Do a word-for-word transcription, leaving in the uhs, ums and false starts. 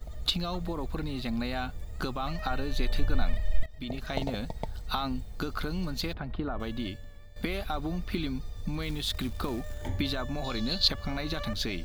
थिङाव बर'फोरनि जेंनाया गोबां आरो जेथो गोनां। बिनिखायनो आं गोख्रों मोनसे थांखि लाबायदि बे आबुं फिल्म मेनुस्क्रिप्टखौ बिजाब महरैनो सेबखांनाय जाथोंसै।